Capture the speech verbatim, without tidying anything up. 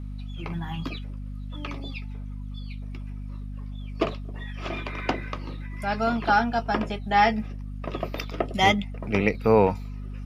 Gimanain gitu. Bagong kaon ka pansit, Dad. Dad. Dili ko.